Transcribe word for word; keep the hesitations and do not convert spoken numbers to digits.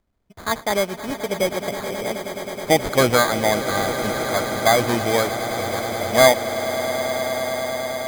حتى لو بتمشي بدل well, because I'm on uh, advisory board. Well,